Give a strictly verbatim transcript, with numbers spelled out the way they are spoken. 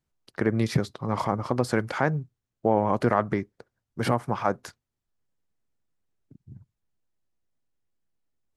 تكلمنيش يا اسطى، انا خ- انا اخلص الامتحان واطير على البيت، مش هقف مع حد.